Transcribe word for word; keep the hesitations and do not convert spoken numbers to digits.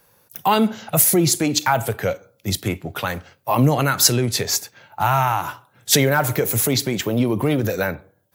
I'm a free speech advocate, these people claim, but I'm not an absolutist. Ah, so you're an advocate for free speech when you agree with it then?